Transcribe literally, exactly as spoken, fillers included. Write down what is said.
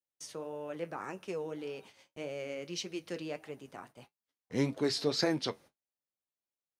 so le banche o le, ehm, ricevitorie accreditate. E in questo senso